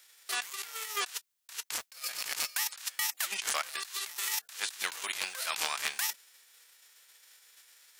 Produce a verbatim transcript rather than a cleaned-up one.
Thank you. Gingivitis is an eroding gum line.